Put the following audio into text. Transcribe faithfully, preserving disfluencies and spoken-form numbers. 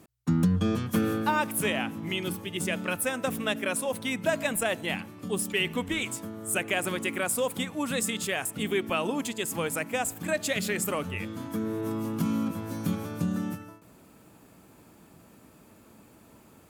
Акция! Минус пятьдесят процентов на кроссовки до конца дня. Успей купить! Заказывайте кроссовки уже сейчас, и вы получите свой заказ в кратчайшие сроки.